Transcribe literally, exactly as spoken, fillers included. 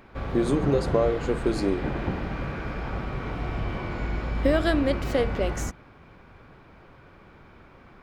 Wir suchen das Magische für Sie. Höre mit Feldplex.